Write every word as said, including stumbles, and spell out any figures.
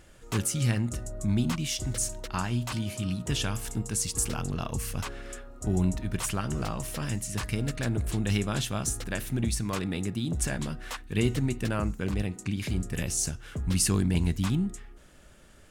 Weil sie haben mindestens eine gleiche Leidenschaft und das ist das Langlaufen. Und über das Langlaufen haben sie sich kennengelernt und gefunden, hey, weißt du was, treffen wir uns mal im Engadin zusammen, reden miteinander, weil wir haben gleiche Interessen. Und wieso im Engadin?